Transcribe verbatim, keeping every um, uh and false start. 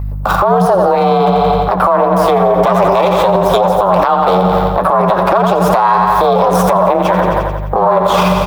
Forcibly, according to designations, he is fully healthy. According to the coaching staff, he is still injured, which